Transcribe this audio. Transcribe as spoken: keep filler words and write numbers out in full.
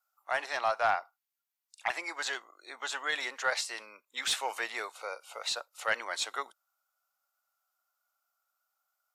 or anything like that. I think it was a it was a really interesting, useful video for for for anyone. So go.